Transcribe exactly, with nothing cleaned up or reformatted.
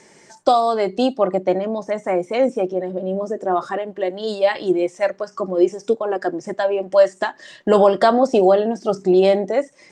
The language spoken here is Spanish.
todo de ti porque tenemos esa esencia, quienes venimos de trabajar en planilla y de ser, pues como dices tú, con la camiseta bien puesta, lo volcamos igual en nuestros clientes